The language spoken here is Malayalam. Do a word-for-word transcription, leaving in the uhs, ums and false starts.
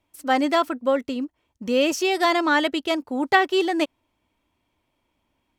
വനിതാ ഫുട്ബോൾ ടീം ദേശീയഗാനം ആലപിക്കാൻ കൂട്ടാക്കിയില്ലെന്നേ.